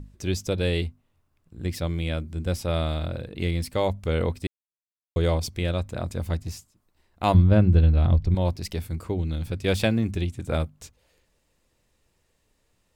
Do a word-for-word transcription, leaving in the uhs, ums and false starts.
utrusta dig liksom med dessa egenskaper, och det och jag har spelat det, att jag faktiskt använder den där automatiska funktionen, för att jag känner inte riktigt att